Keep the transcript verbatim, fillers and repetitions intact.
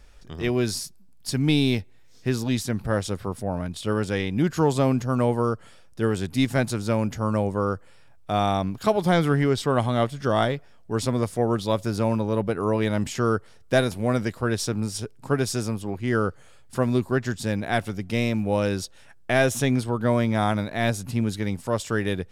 Mm-hmm. It was, to me, his least impressive performance. There was a neutral zone turnover. There was a defensive zone turnover. Um, a couple times where he was sort of hung out to dry, where some of the forwards left the zone a little bit early, and I'm sure that is one of the criticisms criticisms we'll hear from Luke Richardson after the game was, as things were going on and as the team was getting frustrated,